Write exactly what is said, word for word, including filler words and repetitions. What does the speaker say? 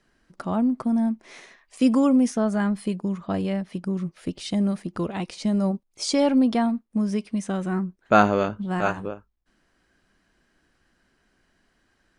کار میکنم، فیگور میسازم، فیگورهای فیگور فیکشن و فیگور اکشن و شعر میگم، موزیک میسازم. به به به به.